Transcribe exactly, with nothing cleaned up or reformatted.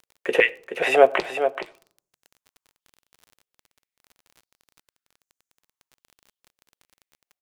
¿Cachai? ¿Cachai? Si me explico, si me explico.